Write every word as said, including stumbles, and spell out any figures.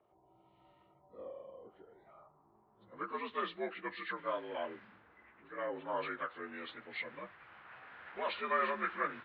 Okej. Wykorzystaj zwłoki do przyciągania lary. Grał z narzy i tak twoje nie jest niepotrzebne. Właśnie daje żadnych premii.